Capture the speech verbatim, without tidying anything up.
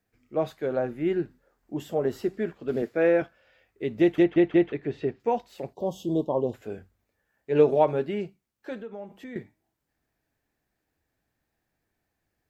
lorsque la ville où sont les sépulcres de mes pères est détruite et que ses portes sont consumées par le feu. Et le roi me dit, que demandes-tu?